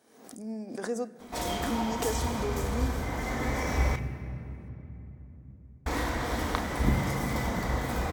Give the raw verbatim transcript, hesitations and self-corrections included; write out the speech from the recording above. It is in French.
réseau de communication de l'ONU.